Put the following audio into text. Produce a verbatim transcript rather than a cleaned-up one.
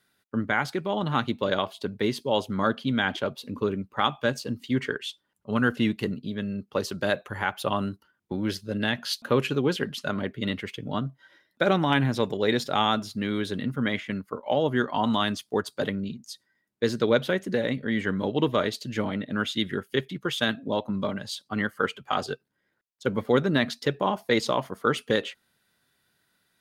From basketball and hockey playoffs to baseball's marquee matchups, including prop bets and futures. I wonder if you can even place a bet perhaps on who's the next coach of the Wizards. That might be an interesting one. BetOnline has all the latest odds, news, and information for all of your online sports betting needs. Visit the website today or use your mobile device to join and receive your fifty percent welcome bonus on your first deposit. So before the next tip-off, face-off, or first pitch,